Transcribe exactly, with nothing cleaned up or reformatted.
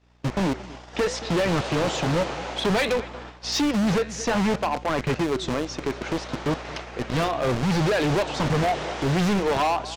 Qu'est-ce qui a une influence sur mon sommeil? Donc, si vous êtes sérieux par rapport à la qualité de votre sommeil, c'est quelque chose qui peut eh bien, euh, vous aider à aller voir tout simplement le Breathing Aura